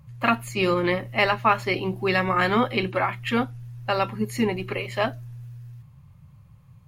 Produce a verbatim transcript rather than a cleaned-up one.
Trazione è la fase in cui la mano e il braccio, dalla posizione di presa.